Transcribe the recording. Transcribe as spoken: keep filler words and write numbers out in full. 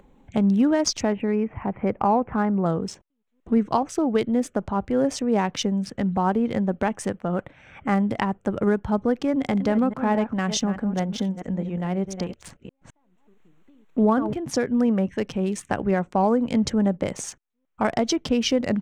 and U S Treasuries have hit all-time lows. We've also witnessed the populist reactions embodied in the Brexit vote and at the Republican and Democratic National Conventions in the United States. One can certainly make the case that we are falling into an abyss. Our education and